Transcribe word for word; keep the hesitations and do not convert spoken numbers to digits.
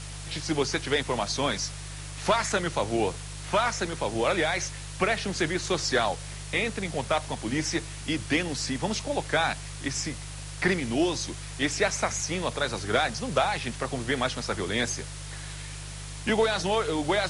Se você tiver informações, faça-me o favor, faça-me o favor. Aliás, preste um serviço social, entre em contato com a polícia e denuncie. Vamos colocar esse criminoso, esse assassino atrás das grades. Não dá, gente, para conviver mais com essa violência. E o Goiás, o Goiás